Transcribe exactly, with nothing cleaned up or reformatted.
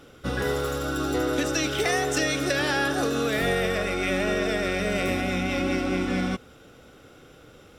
'Cause they can't take that away.